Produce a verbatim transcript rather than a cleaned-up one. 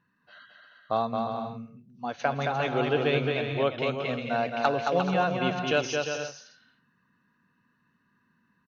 Um, my family and I were living and working in uh, California. We've just